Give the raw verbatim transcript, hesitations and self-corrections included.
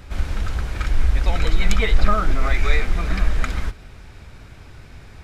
It's almost, if you get it turned the right way, it comes out.